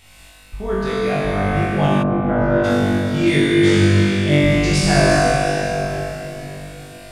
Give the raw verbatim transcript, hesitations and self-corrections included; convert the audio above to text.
toured together, I think one years, and he just had